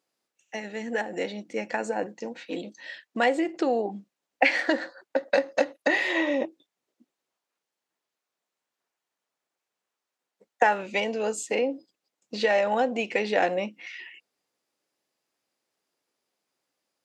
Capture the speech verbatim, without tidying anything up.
É verdade, a gente é casado e tem um filho. Mas e tu? Tá vendo você? Já é uma dica já, né.